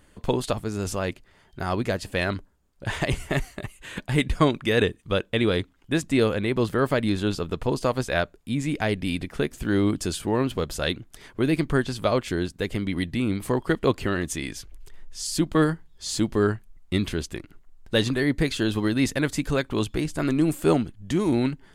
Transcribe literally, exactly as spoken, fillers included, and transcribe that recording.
post office is like, nah, we got you, fam. I don't get it. But anyway, this deal enables verified users of the Post Office app Easy I D to click through to Swarm's website where they can purchase vouchers that can be redeemed for cryptocurrencies. Super, super interesting. Legendary Pictures will release N F T collectibles based on the new film Dune